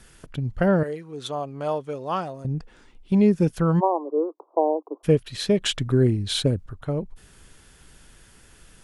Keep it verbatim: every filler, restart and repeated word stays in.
Captain Perry was on Melville Island. He knew the thermometer would fall to fifty-six degrees, said Procope.